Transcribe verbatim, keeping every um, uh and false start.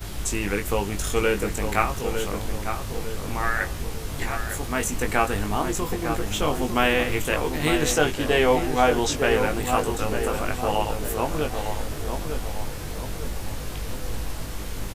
zie, weet ik veel, Ruud Gullit en Ten Kate of zo. Maar ja, volgens mij is die Ten Kate helemaal niet zo goed moeilijke persoon. Volgens mij heeft hij ook een hele sterke idee over hoe hij wil spelen en die gaat dat wel echt wel veranderen.